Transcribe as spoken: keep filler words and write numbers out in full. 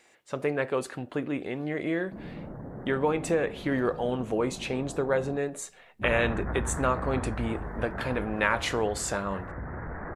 something that goes completely in your ear, you're going to hear your own voice change the resonance, and it's not going to be the kind of natural sound.